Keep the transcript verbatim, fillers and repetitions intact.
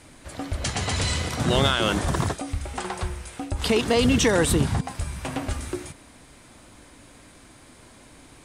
Long Island. Cape May, New Jersey.